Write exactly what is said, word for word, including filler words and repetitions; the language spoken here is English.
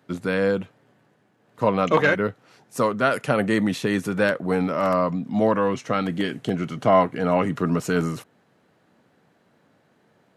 his dad, calling out the okay. hater. So that kind of gave me shades of that when um, Mordor was trying to get Kendrick to talk, and all he pretty much says is